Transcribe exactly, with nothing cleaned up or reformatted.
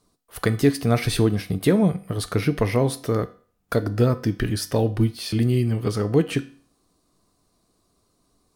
В контексте нашей сегодняшней темы расскажи, пожалуйста, когда ты перестал быть линейным разработчиком,